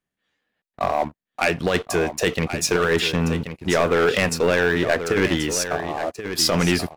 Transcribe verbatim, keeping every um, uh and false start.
Um, I'd like to um, take into consideration, take into consideration the other ancillary the other activities. Ancillary uh, activities. Somebody's